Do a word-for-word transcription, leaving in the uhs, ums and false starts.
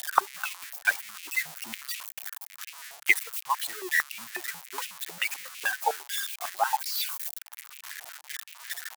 If the populator deemed it important to make an example, alas!